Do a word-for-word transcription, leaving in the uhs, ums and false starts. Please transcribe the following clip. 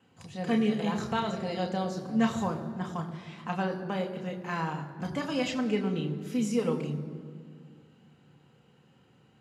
כנראה. לעכבר זה כנראה יותר מסוכן. נכון, נכון. אבל בטבע יש מנגנונים פיזיולוגיים.